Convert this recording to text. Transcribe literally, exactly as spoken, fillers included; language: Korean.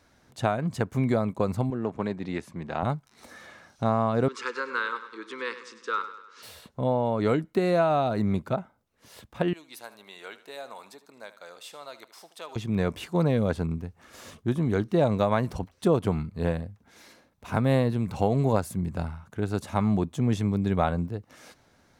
잔 제품 교환권 선물로 보내드리겠습니다. 아, 여러분 잘 잤나요? 요즘에 진짜 어, 열대야입니까? 팔육이사님이 열대야는 언제 끝날까요? 시원하게 푹 자고 싶네요. 피곤해요 하셨는데 요즘 열대야인가? 많이 덥죠 좀. 예. 밤에 좀 더운 것 같습니다. 그래서 잠 못 주무신 분들이 많은데